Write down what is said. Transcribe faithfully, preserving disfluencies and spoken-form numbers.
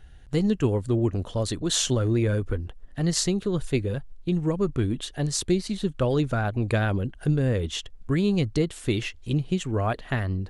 Then the door of the wooden closet was slowly opened, and a singular figure in rubber boots and a species of Dolly Varden garment emerged, bringing a dead fish in his right hand.